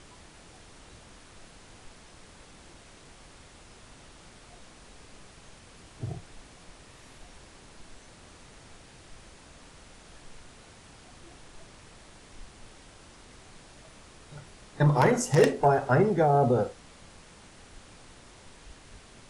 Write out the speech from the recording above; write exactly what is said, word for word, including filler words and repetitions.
M eins hält bei Eingabe